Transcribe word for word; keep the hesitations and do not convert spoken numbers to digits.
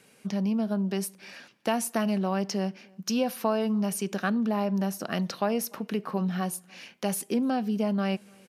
Unternehmerin bist, dass deine Leute dir folgen, dass sie dranbleiben, dass du ein treues Publikum hast, das immer wieder neue